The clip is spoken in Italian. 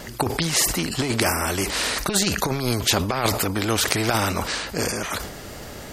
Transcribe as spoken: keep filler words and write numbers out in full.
copisti legali. Così comincia Bartoli lo scrivano, eh,